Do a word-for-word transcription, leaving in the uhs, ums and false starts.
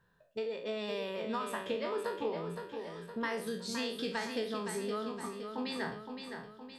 É, é, nossa, aquele é muito bom. Mas o de que vai feijãozinho eu não comi não.